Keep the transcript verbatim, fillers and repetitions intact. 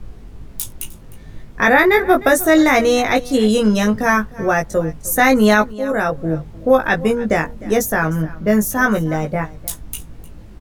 A ranar babbar sallah ne ake yin yanka, wato saniya ko rago ko abin da ya samu don samun lada.